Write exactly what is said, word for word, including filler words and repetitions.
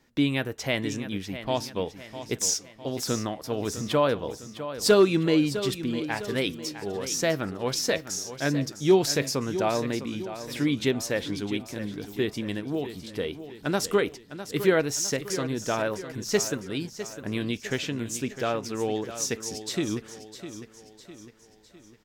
Being at a ten isn't usually possible. It's also not always enjoyable. So you may just be at an eight, or a seven, or a six, and your six on the dial may be three gym sessions a week and a thirty minute walk each day. And that's great. If you're at a six on your dial consistently, and your nutrition and sleep dials are all at sixes too,